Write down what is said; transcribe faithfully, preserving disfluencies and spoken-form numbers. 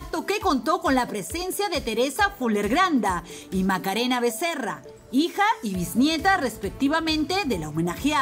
que contó con la presencia de Teresa Fuller Granda y Macarena Becerra, hija y bisnieta respectivamente de la homenajeada.